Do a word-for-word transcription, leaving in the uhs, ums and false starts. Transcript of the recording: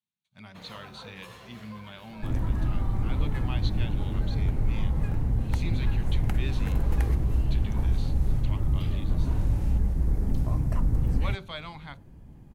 And I'm sorry to say it, even with my own life at times. When I look at my schedule and I'm saying, man, it seems like you're too busy to do this, to talk about Jesus. What if I don't have